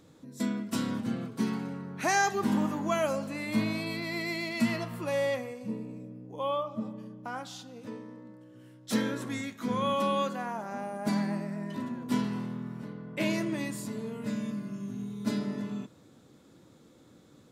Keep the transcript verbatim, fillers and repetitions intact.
Hell will put the world in a flame. Whoa, I shame just because I'm in misery.